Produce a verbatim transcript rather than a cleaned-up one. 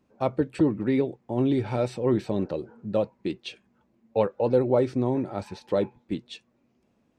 Aperture grille only has horizontal, dot pitch, or otherwise known as stripe pitch.